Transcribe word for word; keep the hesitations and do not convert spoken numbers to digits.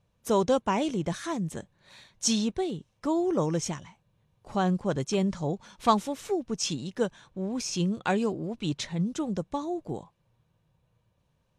走得百里的汉子，脊背佝偻了下来，宽阔的肩头仿佛负不起一个无形而又无比沉重的包裹。